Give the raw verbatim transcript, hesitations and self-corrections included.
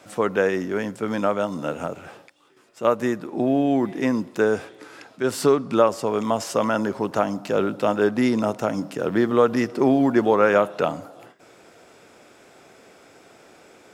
för dig och inför mina vänner, Herre. Så att ditt ord inte besuddlas av en massa människotankar, utan det är dina tankar. Vi vill ha ditt ord i våra hjärtan.